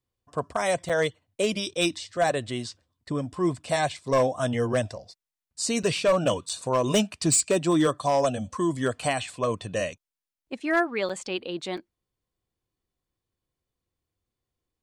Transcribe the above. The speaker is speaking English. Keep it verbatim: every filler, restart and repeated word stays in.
proprietary eighty-eight strategies to improve cash flow on your rentals. See the show notes for a link to schedule your call and improve your cash flow today. If you're a real estate agent,